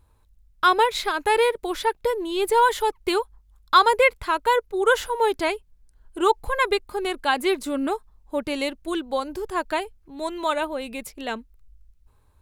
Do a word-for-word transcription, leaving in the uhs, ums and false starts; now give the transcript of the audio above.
আমার সাঁতারের পোশাকটা নিয়ে যাওয়া সত্ত্বেও আমাদের থাকার পুরো সময়টাই রক্ষণাবেক্ষণের কাজের জন্য হোটেলের পুল বন্ধ থাকায় মনমরা হয়ে গেছিলাম।